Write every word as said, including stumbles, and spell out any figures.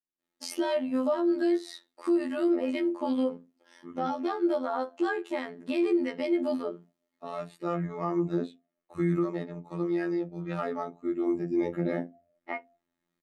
Ağaçlar yuvamdır, kuyruğum elim kolum. Daldan dala atlarken gelin de beni bulun. Ağaçlar yuvamdır, kuyruğum elim kolum, yani bu bir hayvan kuyruğum dediğine göre